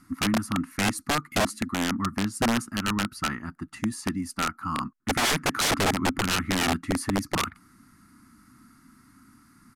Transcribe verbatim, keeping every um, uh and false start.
Find us on Facebook, Instagram, or visit us at our website at the two cities dot com. If you like the content that we put out here on the Two Cities Pod,